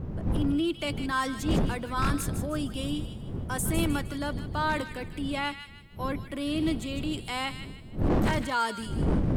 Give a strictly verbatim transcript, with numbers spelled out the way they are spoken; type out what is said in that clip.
इन्नी technology advance होई गेई, असें मतलब प्हाड़ कट्टियै और ट्रेन जेह्ड़ी ऐ उत्थै जा दी।